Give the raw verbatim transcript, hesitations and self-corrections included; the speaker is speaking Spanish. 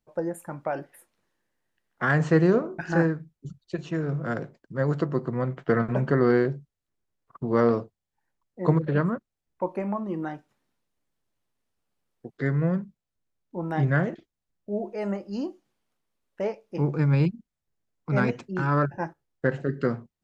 batallas campales. Ah, ¿en serio? Ajá. Se escucha chido. Ah, me gusta Pokémon, pero nunca lo he jugado. ¿Cómo se Entonces, llama? Pokémon Unite. Pokémon Unite. Unite. U N I T E. U M I Unite. N I. Ah, vale. Ajá. Perfecto.